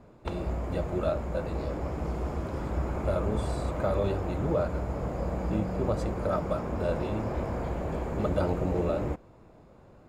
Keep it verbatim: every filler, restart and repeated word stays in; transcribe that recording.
di Japura tadinya. Terus kalau yang di luar itu masih kerabat dari Medang Kemulan.